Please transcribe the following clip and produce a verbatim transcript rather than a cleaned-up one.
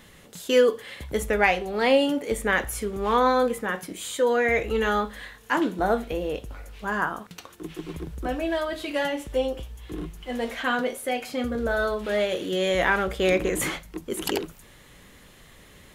cute. It's the right length. It's not too long. It's not too short, you know. I love it. Wow. Let me know what you guys think in the comment section below. But yeah, I don't care because it's cute.